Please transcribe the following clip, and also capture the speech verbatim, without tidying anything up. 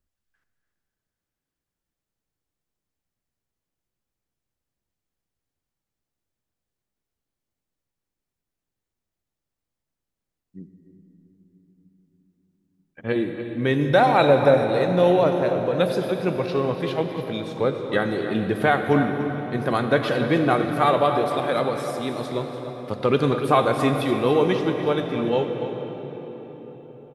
هي من ده على ده، لان هو ت- نفس الفكر في برشلونه، مفيش عمق في السكواد، يعني الدفاع كله انت ما عندكش قلبين على الدفاع على بعض يصلحوا يلعبوا اساسيين اصلا، فاضطريت انك تصعد اسينسيو اللي هو مش بالكواليتي الواو.